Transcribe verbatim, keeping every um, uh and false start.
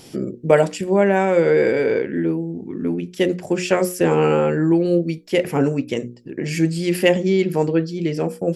Bon, alors tu vois, là, euh, le, le week-end prochain, c'est un long week-end, enfin, long week-end. Le jeudi est férié, le vendredi, les enfants